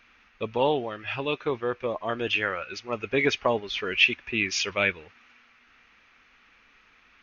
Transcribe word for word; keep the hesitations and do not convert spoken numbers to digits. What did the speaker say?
The bollworm Helicoverpa armigera is one of the biggest problems for chickpeas survival.